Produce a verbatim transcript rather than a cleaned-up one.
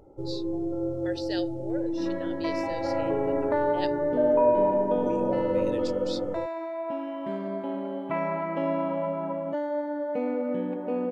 Our self-worth should not be associated with our net worth. We are managers.